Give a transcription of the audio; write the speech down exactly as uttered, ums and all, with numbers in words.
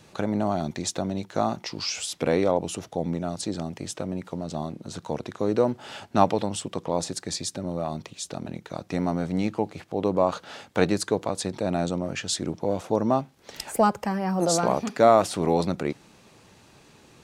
Okrem iného aj antihistaminika, či už sprej, alebo sú v kombinácii s antihistaminikom a s kortikoidom. No a potom sú to klasické systémové antihistaminika. Tie máme v niekoľkých podobách. Pre detského pacienta je najzaujímavejšia sirupová forma. Sladká, jahodová. Sladká, sú rôzne prí...